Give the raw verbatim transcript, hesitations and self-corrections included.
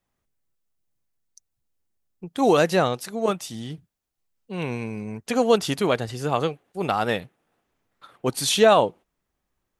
对我来讲，这个问题，嗯，这个问题对我来讲其实好像不难诶，我只需要